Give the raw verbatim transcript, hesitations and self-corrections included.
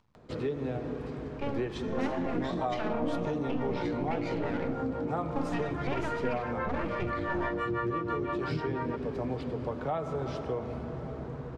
Рождение вечное. Ну, а чтение Божьей Матери нам, всем христианам, великое утешение, потому что показывает, что